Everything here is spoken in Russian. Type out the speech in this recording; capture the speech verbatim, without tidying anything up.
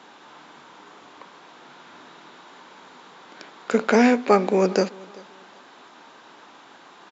какая погода